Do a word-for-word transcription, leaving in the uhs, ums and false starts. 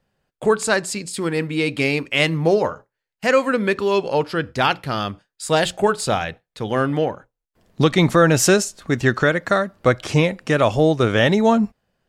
courtside seats to an N B A game, and more. Head over to MichelobUltra.com slash courtside to learn more. Looking for an assist with your credit card but can't get a hold of anyone?